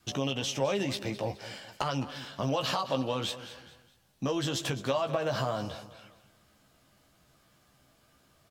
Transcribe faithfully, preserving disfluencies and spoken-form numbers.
was going to destroy these people. And, and what happened was Moses took God by the hand,